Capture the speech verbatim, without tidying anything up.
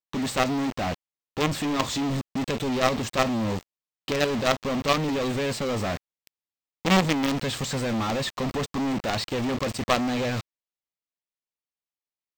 pelo Estado Militar, pondo fim ao regime ditatorial do Estado Novo, que era liderado por António de Oliveira Salazar. O movimento das Forças Armadas, composto por militares que haviam participado na Guerra